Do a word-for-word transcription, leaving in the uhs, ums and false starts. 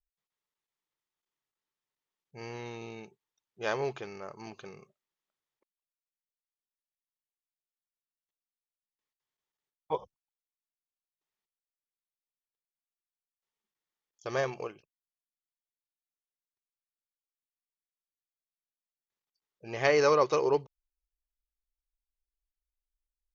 مم، يعني ممكن ممكن. هو- تمام، قول. نهائي دوري ابطال اوروبا.